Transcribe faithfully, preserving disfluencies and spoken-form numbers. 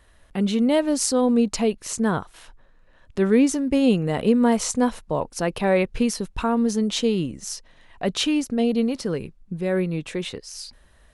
And you never saw me take snuff. The reason being that in my snuff box I carry a piece of Parmesan cheese, a cheese made in Italy, very nutritious.